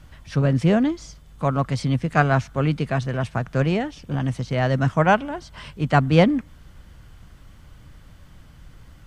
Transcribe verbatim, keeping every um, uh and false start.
subvenciones, con lo que significan las políticas de las factorías, la necesidad de mejorarlas y también